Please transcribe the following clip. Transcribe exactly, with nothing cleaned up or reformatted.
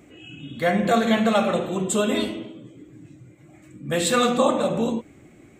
గంటలు గంటలు అక్కడ కూర్చొని మెషిన్లతో డబ్బు